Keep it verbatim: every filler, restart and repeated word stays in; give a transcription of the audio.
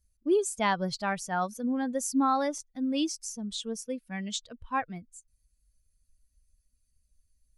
We established ourselves in one of the smallest and least sumptuously furnished apartments.